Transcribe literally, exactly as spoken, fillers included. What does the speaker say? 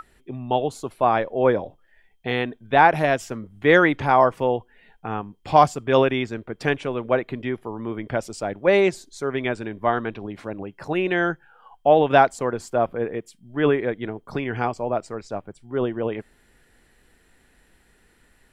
emulsify oil. And that has some very powerful um, possibilities and potential in what it can do for removing pesticide waste, serving as an environmentally friendly cleaner, all of that sort of stuff. It, it's really, uh, you know, clean your house, all that sort of stuff. It's really, really